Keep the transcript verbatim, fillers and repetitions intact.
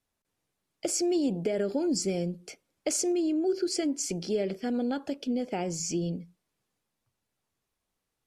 Asmi yedder ɣunzan-t, asmi yemmut usan-d seg yir tamnaḍt akken ad t-ɛezzin.